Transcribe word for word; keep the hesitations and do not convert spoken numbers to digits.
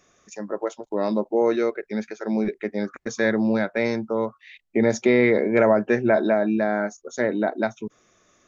siempre pues me estuvo dando apoyo, que tienes que ser muy, que tienes que ser muy atento, tienes que grabarte la, la, las, o sea, la, las